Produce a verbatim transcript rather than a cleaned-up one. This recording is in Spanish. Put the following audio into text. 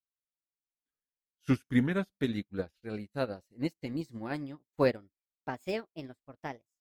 Sus primeras películas realizadas en este mismo año fueron "Paseo en los portales.